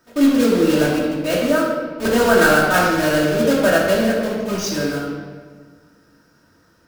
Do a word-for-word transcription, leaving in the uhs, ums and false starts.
Contribuir a la Viquipèdia? Podeu anar a la pàgina d'ajuda per aprendre com funciona.